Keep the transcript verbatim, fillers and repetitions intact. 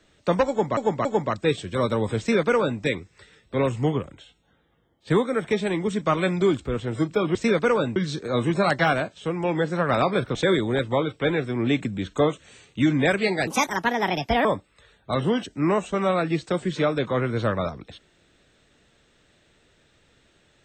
Tampoc ho comparteixo, ho comparteixo, jo la trobo festiva, però ho entenc. Però els mugrons. Segur que no es queixa ningú si parlem d'ulls, però sens dubte els ulls, però els, els ulls de la cara són molt més desagradables que el seu, i unes boles plenes d'un líquid viscós i un nervi enganxat a la part de darrere, però no, els ulls no són a la llista oficial de coses desagradables.